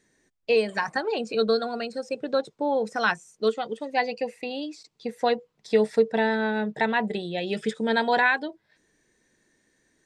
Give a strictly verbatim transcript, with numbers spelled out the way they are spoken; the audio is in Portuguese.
Exatamente. Eu dou normalmente eu sempre dou, tipo, sei lá, da última última viagem que eu fiz, que foi que eu fui pra pra Madrid, aí eu fiz com o meu namorado